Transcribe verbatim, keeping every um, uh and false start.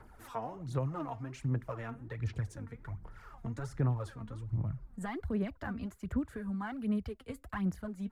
Frauen, sondern auch Menschen mit Varianten der Geschlechtsentwicklung. Und das ist genau, was wir untersuchen wollen. Sein Projekt am Institut für Humangenetik ist eins von sieben